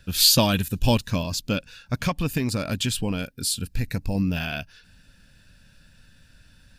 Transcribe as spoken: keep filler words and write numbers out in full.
side of the podcast, but a couple of things I, I just want to sort of pick up on there.